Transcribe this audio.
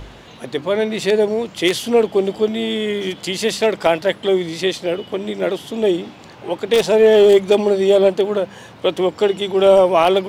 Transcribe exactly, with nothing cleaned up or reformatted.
మద్యపాన నిషేధము చేస్తున్నాడు, కొన్ని కొన్ని తీసేసినాడు, కాంట్రాక్ట్లో తీసేసినాడు, కొన్ని నడుస్తున్నాయి. ఒకటేసారి ఎగ్జామ్లు తీయాలంటే కూడా ప్రతి ఒక్కరికి కూడా వాళ్ళకు